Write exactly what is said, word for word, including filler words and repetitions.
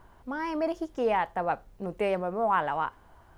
ไม่ไม่ได้ขี้เกียจแต่แบบหนูเตรียมไว้เมื่อวานแล้วอะ